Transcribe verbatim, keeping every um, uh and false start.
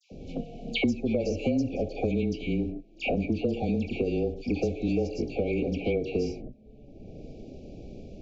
It's about a sense of community and people coming together because we love to carry and heritage.